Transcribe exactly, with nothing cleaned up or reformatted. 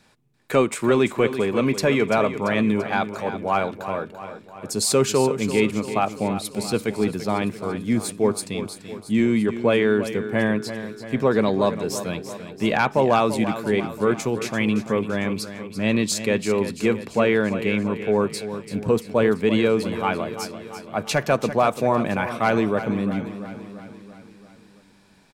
Coach, really quickly, let me tell you about a brand new app called Wildcard. It's a social engagement platform specifically designed for youth sports teams. You, your players, their parents, people are going to love this thing. The app allows you to create virtual training programs, manage schedules, give player and game reports, and post player videos and highlights. I've checked out the platform and I highly recommend you